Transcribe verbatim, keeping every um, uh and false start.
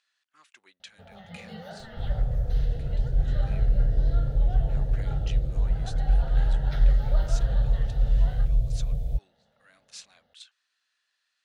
After we'd turned out the cameras, how proud Jim and I used to be because we dug out the centre part and built the side wall around the slabs.